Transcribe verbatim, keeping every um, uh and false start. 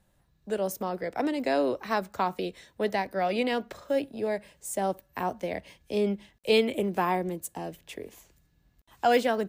little small group. I'm going to go have coffee with that girl. You know, put yourself out there in, in environments of truth. I wish y'all